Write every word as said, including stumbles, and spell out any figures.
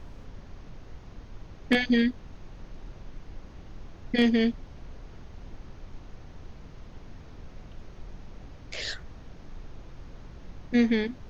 हुँ, हुँ। हुँ, हुँ। हुँ, हुँ।